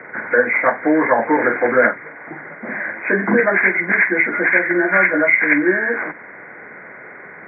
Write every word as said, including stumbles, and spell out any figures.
Ben, ça pose encore des problèmes. C'est le président du secrétaire général de l'H C N E.